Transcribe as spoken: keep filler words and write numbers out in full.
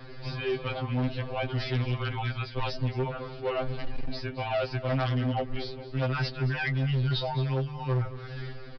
C'est pas tout le monde qui pourra toucher une revalorisation à ce niveau. Voilà, c'est pas, c'est pas un argument en plus. La vaste blague des mille deux cents euros.